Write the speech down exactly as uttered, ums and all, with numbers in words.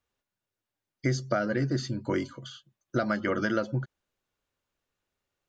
Es padre de cinco hijos, la mayor de las mujeres